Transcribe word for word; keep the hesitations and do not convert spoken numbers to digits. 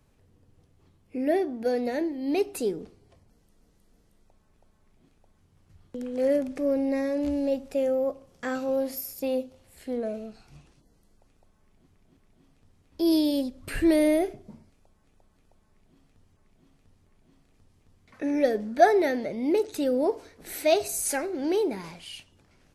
Le bonhomme météo. Le bonhomme météo arrose ses fleurs. Il pleut. Le bonhomme météo fait son ménage.